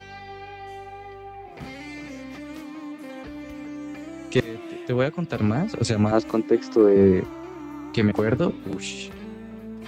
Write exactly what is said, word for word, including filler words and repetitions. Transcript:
Que te, te voy a contar más, o sea, más contexto de que me acuerdo. Ush,